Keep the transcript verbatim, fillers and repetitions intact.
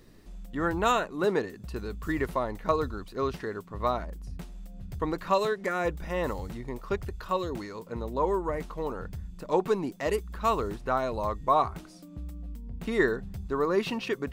You are not limited to the predefined color groups Illustrator provides. From the Color Guide panel, you can click the color wheel in the lower right corner to open the Edit Colors dialog box. Here, the relationship between